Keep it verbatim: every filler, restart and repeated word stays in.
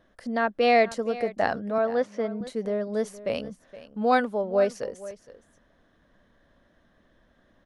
could not bear to look at them, nor listen to their lisping, mournful voices.